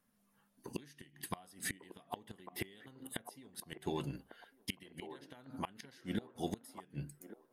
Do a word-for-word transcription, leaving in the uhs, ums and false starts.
Berüchtigt war sie für ihre autoritären Erziehungsmethoden, die den Widerstand mancher Schüler provozierten.